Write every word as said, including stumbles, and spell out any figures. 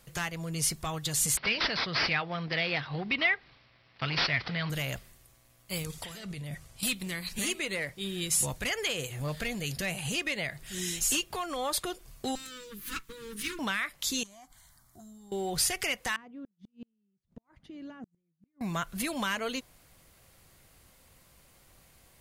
Secretária Municipal de Assistência Social, Andréia Rubner. Falei certo, né, Andréia? É, o Rubner. Ribner. Né? Ribner. Isso. Vou aprender, vou aprender. Então é Ribner. Isso. E conosco o, o Vilmar, que é o secretário de Esporte e Lazer. Vilmar, Vilmar Oliveira.